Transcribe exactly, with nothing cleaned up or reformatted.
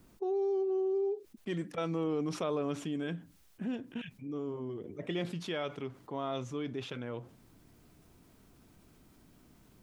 Uh, que ele tá no, no salão, assim, né? No, naquele anfiteatro com a Zoe Deschanel.